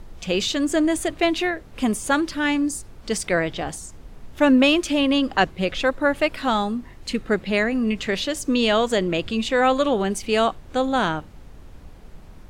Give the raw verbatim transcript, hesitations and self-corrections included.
Temptations in this adventure can sometimes discourage us. From maintaining a picture-perfect home to preparing nutritious meals and making sure our little ones feel the love.